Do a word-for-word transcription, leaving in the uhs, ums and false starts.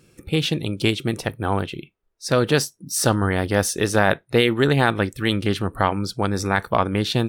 Patient engagement technology. So just summary, I guess, is that they really had like three engagement problems. One is lack of automation,